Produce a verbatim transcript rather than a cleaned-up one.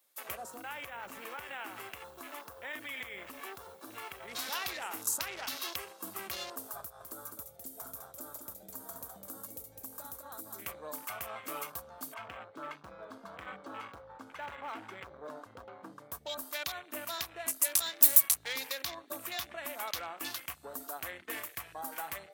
Para Soraya, Silvana, Emily y Zaira, Zaira. Porque mande, mande, que mande, en el mundo siempre habrá buena gente, mala gente.